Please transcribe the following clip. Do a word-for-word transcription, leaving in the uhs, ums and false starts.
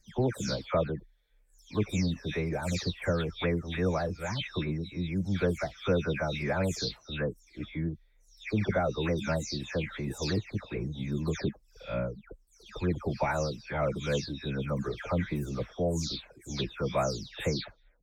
bulletin I started looking into the anarchist terrorist ways and realized that actually it even goes back further than the anarchists, and that if you think about the late nineteenth century holistically, you look at uh, political violence, how it emerges in a number of countries and the forms in which the violence takes.